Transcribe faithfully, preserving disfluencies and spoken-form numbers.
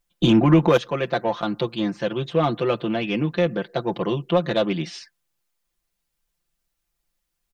Inguruko eskoletako jantokien zerbitzua antolatu nahi genuke bertako produktuak erabiliz.